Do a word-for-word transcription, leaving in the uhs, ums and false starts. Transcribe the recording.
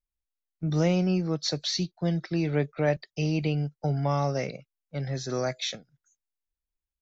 Blaney would subsequently regret aiding O'Malley in his election.